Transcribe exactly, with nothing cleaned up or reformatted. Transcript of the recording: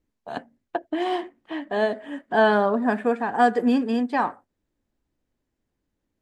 呃呃，我想说啥？呃，对您您这样。